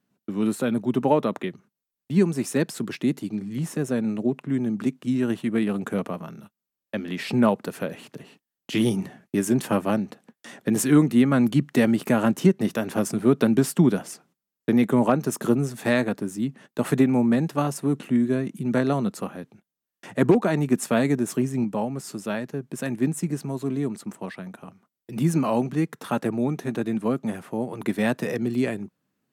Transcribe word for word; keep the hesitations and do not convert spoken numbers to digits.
Du würdest eine gute Braut abgeben. Wie um sich selbst zu bestätigen, ließ er seinen rotglühenden Blick gierig über ihren Körper wandern. Emily schnaubte verächtlich. Jean, wir sind verwandt. Wenn es irgendjemanden gibt, der mich garantiert nicht anfassen wird, dann bist du das. Sein ignorantes Grinsen verärgerte sie, doch für den Moment war es wohl klüger, ihn bei Laune zu halten. Er bog einige Zweige des riesigen Baumes zur Seite, bis ein winziges Mausoleum zum Vorschein kam. In diesem Augenblick trat der Mond hinter den Wolken hervor und gewährte Emily einen